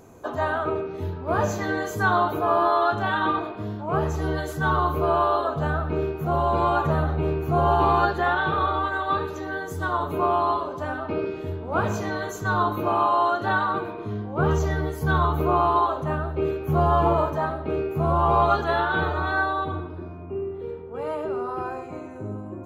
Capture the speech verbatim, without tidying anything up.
Down, watching the snow fall down, watching the snow fall down, fall down, fall down, watching the snow fall down, watching the snow fall down, watching the snow fall down, fall down, fall down.